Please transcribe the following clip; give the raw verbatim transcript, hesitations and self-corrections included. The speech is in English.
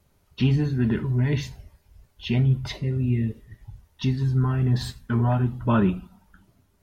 Jesus with raised genitalia, Jesus minus erotic body.